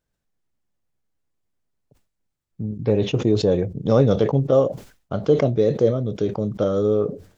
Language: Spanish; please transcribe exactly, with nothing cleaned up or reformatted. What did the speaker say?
Derecho fiduciario. No, y no te he contado, antes de cambiar de tema, no te he contado